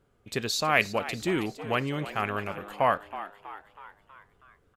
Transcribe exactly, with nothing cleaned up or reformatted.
to decide what to do when you encounter another car.